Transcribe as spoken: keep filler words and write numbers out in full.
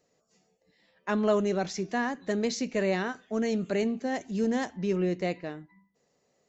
Amb la universitat també s'hi creà una impremta i una biblioteca.